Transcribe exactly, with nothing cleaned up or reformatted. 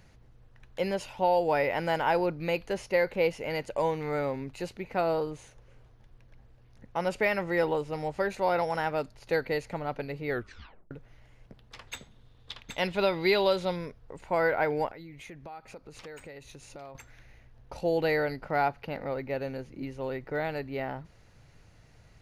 in this hallway, and then I would make the staircase in its own room, just because on the span of realism, well, first of all, I don't want to have a staircase coming up into here. And for the realism part, I want you should box up the staircase just so cold air and crap can't really get in as easily. Granted, yeah.